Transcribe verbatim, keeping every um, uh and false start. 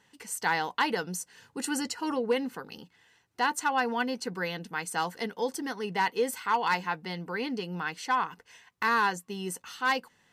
style items, which was a total win for me. That's how I wanted to brand myself. And ultimately, that is how I have been branding my shop, as these high